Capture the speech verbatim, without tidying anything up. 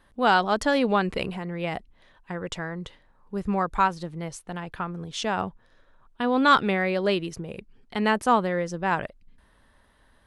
"Well, I'll tell you one thing, Henriette," I returned, with more positiveness than I commonly show. "I will not marry a lady's maid, and that's all there is about it."